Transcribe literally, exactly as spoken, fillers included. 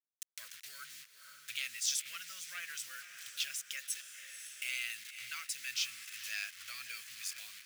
Barbara Gordon. Again, it's just one of those writers where he just gets it. And not to mention that Redondo, who is on